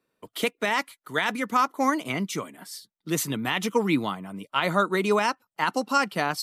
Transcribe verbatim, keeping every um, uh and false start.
Kick back, grab your popcorn, and join us. Listen to Magical Rewind on the iHeartRadio app, Apple Podcasts,